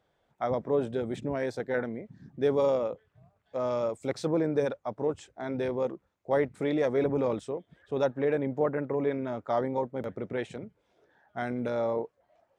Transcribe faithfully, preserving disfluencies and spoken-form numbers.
I've approached uh, Vishnu I A S Academy. They were uh, flexible in their approach and they were quite freely available also. So that played an important role in uh, carving out my preparation. And uh,